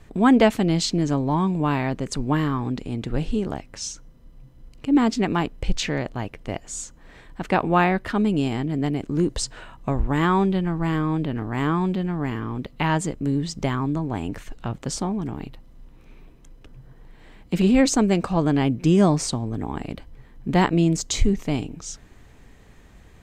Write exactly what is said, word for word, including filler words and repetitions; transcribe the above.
One definition is a long wire that's wound into a helix. You can imagine it might picture it like this. I've got wire coming in, and then it loops around and around and around and around as it moves down the length of the solenoid. If you hear something called an ideal solenoid, that means two things.